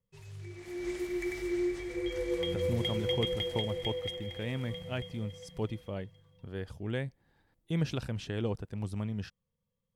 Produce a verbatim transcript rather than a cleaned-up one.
תפנו אותם לכל פלטפורמת פודקאסטים קיימת, אייטיונס, ספוטיפיי וכו'. אם יש לכם שאלות, אתם מוזמנים